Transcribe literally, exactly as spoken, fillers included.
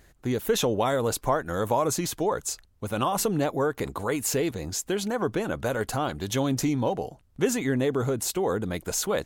the official wireless partner of Odyssey Sports. With an awesome network and great savings, there's never been a better time to join T-Mobile. Visit your neighborhood store to make the switch